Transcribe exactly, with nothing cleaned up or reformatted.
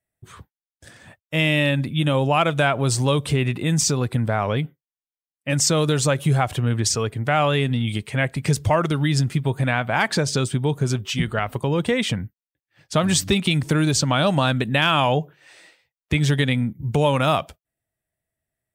And, you know, a lot of that was located in Silicon Valley. And so there's like, you have to move to Silicon Valley and then you get connected, because part of the reason people can have access to those people because of geographical location. So I'm just thinking through this in my own mind, but now things are getting blown up.